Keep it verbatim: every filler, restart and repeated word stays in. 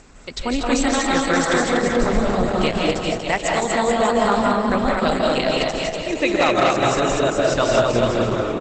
twenty percent off your first order. Gift. That's L Z L dot com promo code gift. You think about businesses that sell